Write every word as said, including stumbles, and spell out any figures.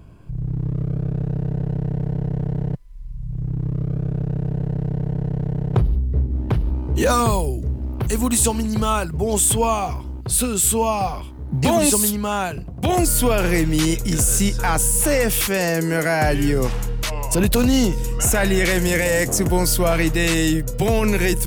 Yo, Évolution Minimale, bonsoir, ce soir, bon Évolution Minimale. Bonsoir Rémi, ici à C F M Radio. Salut Tony. Salut Rémi Rex, bonsoir Idée, bon, rit-